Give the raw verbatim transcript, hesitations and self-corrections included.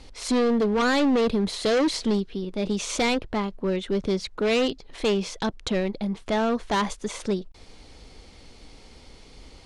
Soon the wine made him so sleepy that he sank backwards with his great face upturned and fell fast asleep.